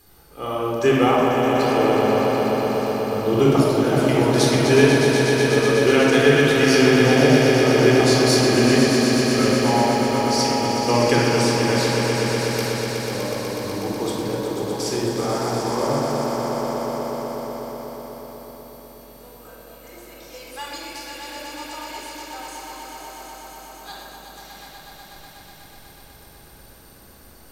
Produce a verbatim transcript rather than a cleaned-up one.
un débat entre nos deux partenaires qui vont discuter de l'intérêt d'utiliser le nom des personnes ciblées dans le cadre de la simulation. Je vous propose peut-être de commencer par...